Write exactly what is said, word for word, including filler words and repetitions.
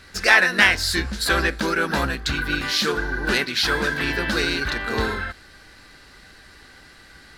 He's got a nice suit, so they put him on a T V show, and he's showing me the way to go.